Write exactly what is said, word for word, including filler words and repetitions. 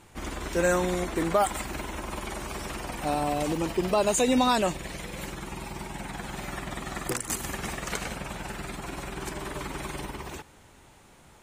Ito na yung timba. Uh, limang timba. Nasaan yung mga ano?